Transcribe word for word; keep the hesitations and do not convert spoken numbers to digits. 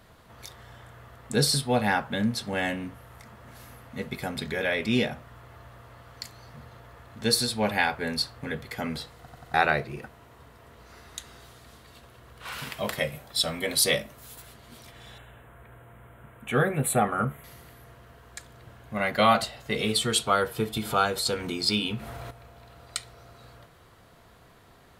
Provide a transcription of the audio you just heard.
This is what happens when it becomes a good idea. This is what happens when it becomes a bad idea. Okay, so I'm going to say it. During the summer, when I got the Acer Aspire fifty-five seventy Z,